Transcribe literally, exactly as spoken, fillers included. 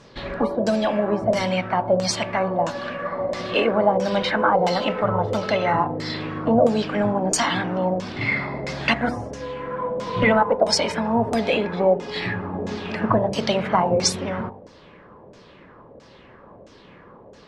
Gusto daw niya umuwi sa nanay at tatay niya sa Tarlac. Eh, wala naman siya maalalang impormasyon, kaya inuuwi ko lang muna sa amin. Tapos, lumapit ako sa isang home for the aged. Doon ko nakita yung flyers niyo.